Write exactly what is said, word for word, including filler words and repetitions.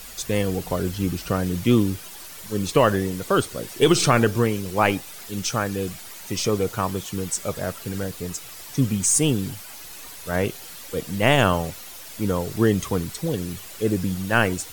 understand what Carter G was trying to do when he started in the first place. It was trying to bring light and trying to, to show the accomplishments of African Americans to be seen, right? But now, you know, we're in twenty twenty. It'd be nice